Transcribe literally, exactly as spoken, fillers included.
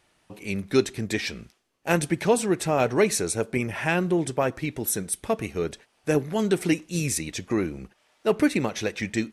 in good condition. And because retired racers have been handled by people since puppyhood, they're wonderfully easy to groom. They'll pretty much let you do